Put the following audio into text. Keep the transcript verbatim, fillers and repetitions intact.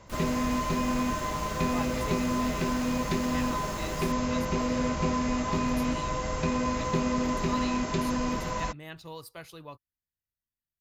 Mantle, especially while